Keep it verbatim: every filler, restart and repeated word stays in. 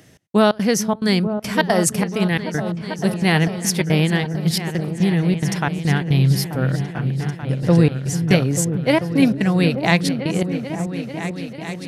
Well, his whole name, because Kathy and I were looking at him yesterday, and I, she said, you know, we've been talking out names for I mean, a week, days. It hasn't even been a week, actually. It,